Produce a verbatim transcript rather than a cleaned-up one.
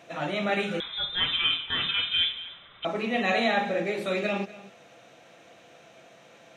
அதே மாதிரி அப்படின்னு நிறைய ஆப் இருக்கு. ஸோ இதில்